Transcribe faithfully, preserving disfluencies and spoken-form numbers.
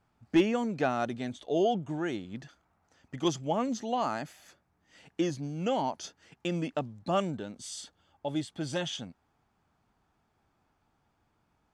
Be on guard against all greed, because one's life is not in the abundance of his possession.